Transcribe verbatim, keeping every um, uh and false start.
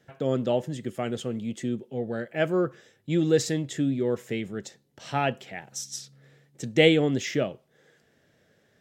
On Dolphins. You can find us on YouTube or wherever you listen to your favorite podcasts. Today on the show,